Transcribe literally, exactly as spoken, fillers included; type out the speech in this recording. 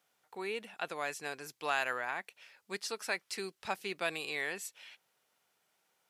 duckweed, otherwise known as bladderwrack, which looks like two puffy bunny ears.